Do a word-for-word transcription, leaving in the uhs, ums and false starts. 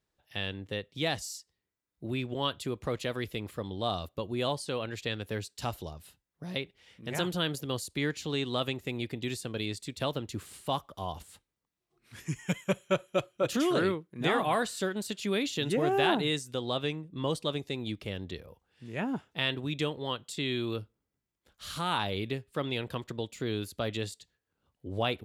And that, yes, we want to approach everything from love, but we also understand that there's tough love, right? And yeah. sometimes the most spiritually loving thing you can do to somebody is to tell them to fuck off. Truly. True. No. There are certain situations yeah. where that is the loving, most loving thing you can do. Yeah. And we don't want to hide from the uncomfortable truths by just white